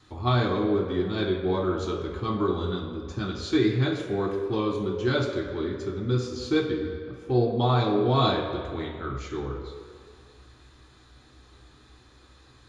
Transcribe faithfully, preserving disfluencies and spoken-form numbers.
Ohio, with the united waters of the Cumberland and the Tennessee, henceforth flows majestically to the Mississippi, a full mile wide between her shores.